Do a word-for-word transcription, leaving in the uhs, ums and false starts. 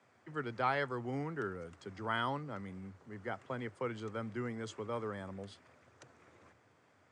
Her to die of her wound or to, to drown. I mean, we've got plenty of footage of them doing this with other animals.